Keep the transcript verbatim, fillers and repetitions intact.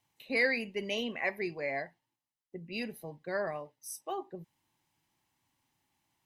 carried the name everywhere. The beautiful girl spoke of